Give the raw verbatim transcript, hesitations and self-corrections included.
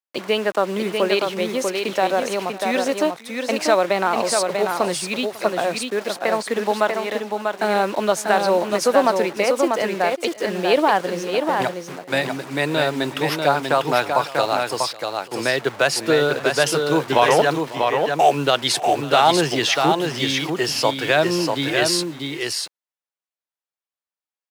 Ik denk dat dat nu denk volledig dat dat weg is. Ik vind daar, daar heel matuur zitten. En ik zou er bijna als hoofd van de jury van de speurderspanels kunnen bombarderen. Um, omdat ze daar zo met zoveel maturiteit zit en daar echt een meerwaarde is. Ja. Mijn, mijn, uh, mijn troefkaart gaat naar Bart Calaert. Dat is voor mij de beste, de beste troef die Waarom? Waarom? Omdat die spontaan is, die is goed, die is zat rem, die is...